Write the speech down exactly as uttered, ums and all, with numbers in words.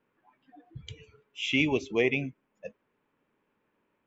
She was waiting at